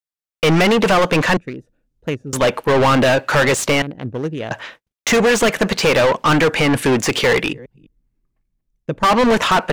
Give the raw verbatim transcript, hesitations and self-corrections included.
In many developing countries, places like Rwanda, Kyrgyzstan, and Bolivia, tubers like the potato underpin food security. The problem with hot